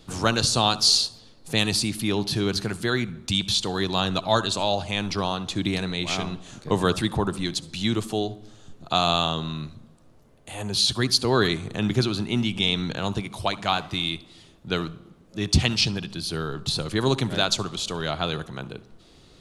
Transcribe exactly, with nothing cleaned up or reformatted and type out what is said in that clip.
Renaissance fantasy feel to it. It's got a very deep storyline. The art is all hand-drawn two D animation wow. okay. over a three-quarter view. It's beautiful. Um, and it's just a great story. And because it was an indie game, I don't think it quite got the the, the attention that it deserved. So if you're ever looking for right. that sort of a story, I highly recommend it.